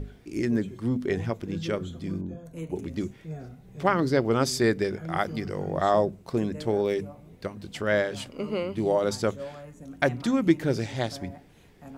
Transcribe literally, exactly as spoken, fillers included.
in the group and helping each other do what we do. Prime example, when I said that, I, you know, I'll clean the toilet, dump the trash, mm-hmm. do all that stuff, I do it because it has to be.